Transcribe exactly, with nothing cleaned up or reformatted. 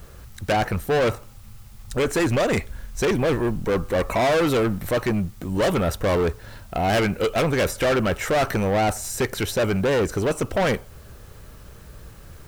back and forth. It saves money. It saves money. Our, our cars are fucking loving us probably. Uh, I haven't. I don't think I've started my truck in the last six or seven days. Because what's the point?